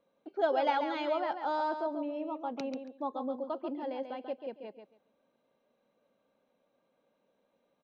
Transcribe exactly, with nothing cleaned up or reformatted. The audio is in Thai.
เผื่อไว้แล้วไงว่าแบบเออทรงนี้เหมาะกับดีเหมาะกับมือกูก็ Pinterest ไว้เก็บเก็บเก็บ